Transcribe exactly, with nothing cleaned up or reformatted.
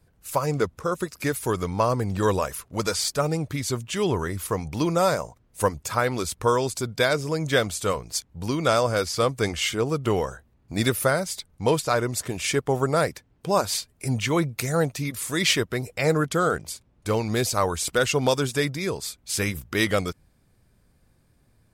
Find the perfect gift for the mom in your life with a stunning piece of jewelry from Blue Nile. From timeless pearls to dazzling gemstones, Blue Nile has something she'll adore. Need it fast? Most items can ship overnight. Plus, enjoy guaranteed free shipping and returns. Don't miss our special Mother's Day deals. Save big on the